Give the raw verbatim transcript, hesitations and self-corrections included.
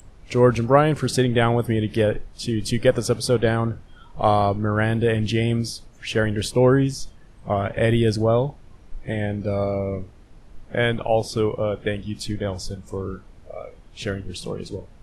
George and Brian for sitting down with me to get to, to get this episode down. Uh, Miranda and James for sharing their stories. Uh, Eddie as well. And uh, and also uh, thank you to Nelson for uh, sharing your story as well.